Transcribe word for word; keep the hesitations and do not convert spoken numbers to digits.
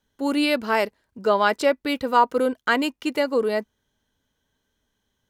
पुरये भायर गव्हाचें पीठ वापरून आनीक कितें करूं येता?